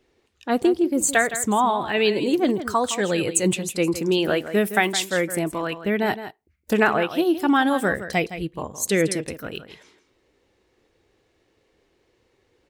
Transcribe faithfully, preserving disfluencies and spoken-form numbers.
I think you can start small. I mean, even culturally, it's interesting to me. Like the French, for example, like they're not they're not like, hey, come on over type people, stereotypically.